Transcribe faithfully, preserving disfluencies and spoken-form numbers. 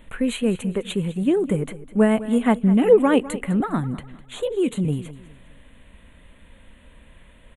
Appreciating that she had yielded where he had no right to command, she mutinied.